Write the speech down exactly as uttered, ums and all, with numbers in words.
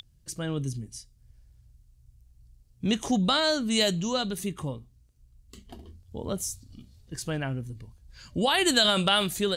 Explain what this means. Mikubal v'yadua b'fi kol. Well, let's explain out of the book. Why did the Rambam feel